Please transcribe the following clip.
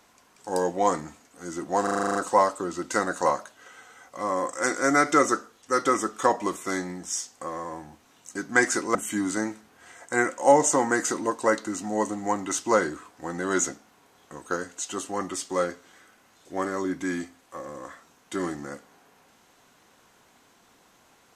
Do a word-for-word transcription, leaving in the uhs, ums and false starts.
or one? Is it one o'clock or is it ten o'clock? Uh, and, and that does a that does a couple of things. Um, it makes it confusing, and it also makes it look like there's more than one display when there isn't. Okay, it's just one display, one L E D uh, doing that.